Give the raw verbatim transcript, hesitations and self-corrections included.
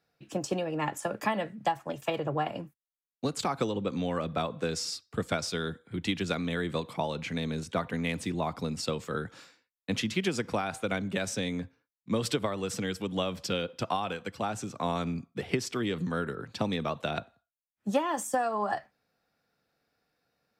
continuing that. So it kind of definitely faded away. Let's talk a little bit more about this professor who teaches at Maryville College. Her name is Doctor Nancy Laughlin Sopher. And she teaches a class that I'm guessing most of our listeners would love to, to audit. The class is on the history of murder. Tell me about that. Yeah, so